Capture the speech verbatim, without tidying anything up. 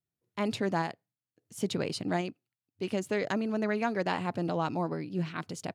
enter that situation, right? Because there, I mean, when they were younger, that happened a lot more where you have to step